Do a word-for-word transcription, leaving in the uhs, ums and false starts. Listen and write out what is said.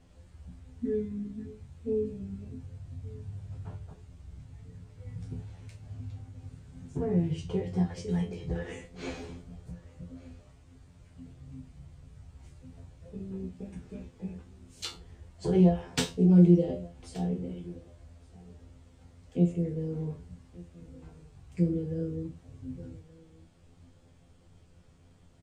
Sorry, I scared taxi light dito. So yeah, we're gonna do that Saturday. If you're available. You'll be available.